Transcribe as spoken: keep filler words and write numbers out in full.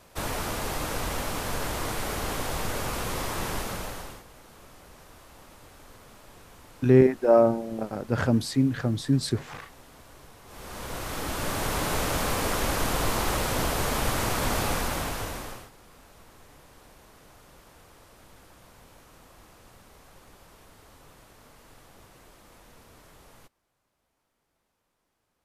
ليه ده؟ ده خمسين خمسين صفر.